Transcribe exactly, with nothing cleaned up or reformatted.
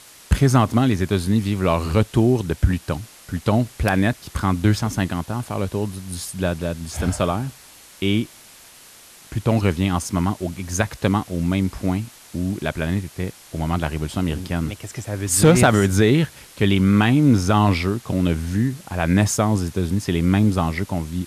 présentement, les États-Unis vivent leur retour de Pluton. Pluton, planète qui prend deux cent cinquante ans à faire le tour du, du, de la, de la, du système solaire. Et Pluton revient en ce moment au, exactement au même point où la planète était au moment de la Révolution américaine. Mais qu'est-ce que ça veut dire? Ça, ça veut dire que les mêmes enjeux qu'on a vus à la naissance des États-Unis, c'est les mêmes enjeux qu'on vit